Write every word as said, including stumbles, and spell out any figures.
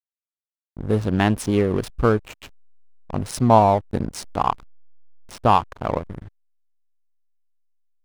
This immense ear was perched on a small, thin stalk, stalk, however.